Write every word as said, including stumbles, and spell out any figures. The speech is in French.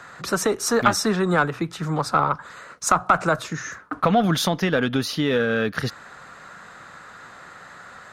Ça, c'est, c'est ouais. assez génial, effectivement, ça, ça patte là-dessus. Comment vous le sentez, là, le dossier euh, Christophe ?